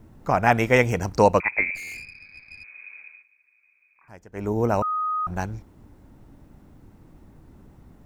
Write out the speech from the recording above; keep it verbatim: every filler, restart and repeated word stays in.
ก่อนหน้านี้ก็ยังเห็นทำตัวปกติใครจะไปรู้แล้วนั้น